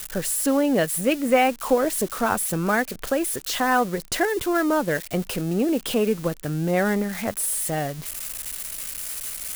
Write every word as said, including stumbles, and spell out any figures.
Pursuing a zigzag course across the marketplace, the child returned to her mother and communicated what the mariner had said.